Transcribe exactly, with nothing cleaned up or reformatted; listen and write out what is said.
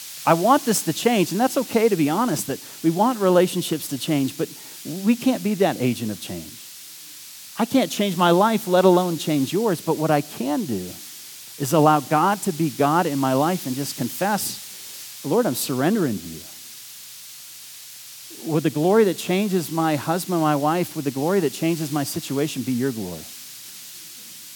I want this to change, and that's okay to be honest, that we want relationships to change, but we can't be that agent of change. I can't change my life, let alone change yours, but what I can do is allow God to be God in my life and just confess, Lord, I'm surrendering to you. Would the glory that changes my husband, my wife, would the glory that changes my situation be your glory?